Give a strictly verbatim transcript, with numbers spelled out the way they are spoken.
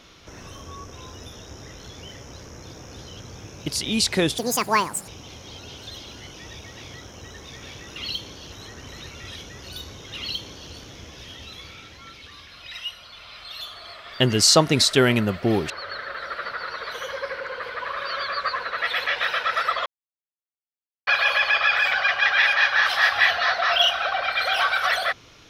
It's the east coast of New South Wales. And there's something stirring in the bush.